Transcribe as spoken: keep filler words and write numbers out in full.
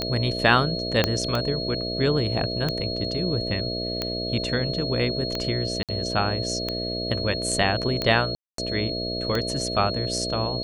When he found that his mother would really have nothing to do with him, he turned away with tears in his eyes and went sadly down the street towards his father's stall.